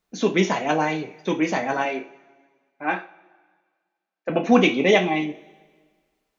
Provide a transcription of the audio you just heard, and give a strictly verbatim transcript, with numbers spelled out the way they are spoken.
สุดวิสัยอะไรสุดวิสัยอะไรฮะจะมาพูดอย่างนี้ได้ยังไง